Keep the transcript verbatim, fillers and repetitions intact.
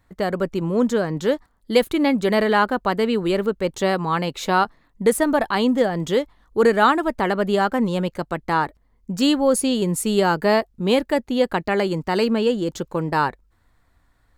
அறுபத்தி மூன்று அன்று லெப்டினன்ட் ஜெனரலாக பதவி உயர்வு பெற்ற மானேக்ஷா, டிசம்பர் ஐந்து அன்று ஒரு இராணுவத் தளபதியாக நியமிக்கப்பட்டார், ஜி ஓ சி-இன் சி ஆக மேற்கத்திய கட்டளையின் தலைமையை ஏற்றுக்கொண்டார்.